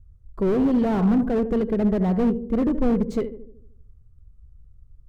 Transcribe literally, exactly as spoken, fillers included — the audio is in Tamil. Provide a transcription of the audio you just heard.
கோயில்ல அம்மன் கழுத்துல கிடந்த நகை திருடு போயிடுச்சு.